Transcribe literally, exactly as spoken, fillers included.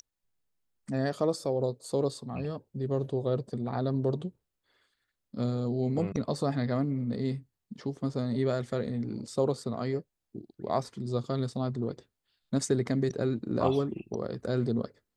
يعني خلاص ثورات الثورة الصناعية دي برضو غيرت العالم برضو. آه مم. وممكن أصلا احنا كمان ايه نشوف مثلا ايه بقى الفرق بين الثورة الصناعية وعصر الذكاء الاصطناعي دلوقتي، نفس اللي كان بيتقال صح. الأول واتقال دلوقتي.